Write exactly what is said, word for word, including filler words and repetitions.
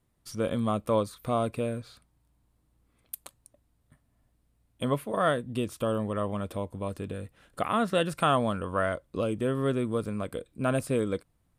It's the In My Thoughts podcast. And before I get started on what I want to talk about today, cause honestly, I just kind of wanted to rap. Like, there really wasn't like a, not necessarily like